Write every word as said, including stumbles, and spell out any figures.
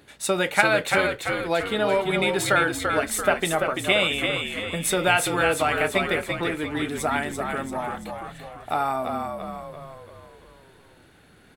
So they kind of so took, took, like, you know like, what, you we know need, to start, need to start like stepping, stepping up our game. game. And so that's so where, that's like, where I think like, they completely redesigned the Grimlock. Um, uh,